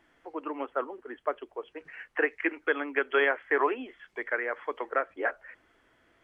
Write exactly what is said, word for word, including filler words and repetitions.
A făcut drumul ăsta lung prin spațiul cosmic, trecând pe lângă doi asteroizi pe care i-a fotografiat.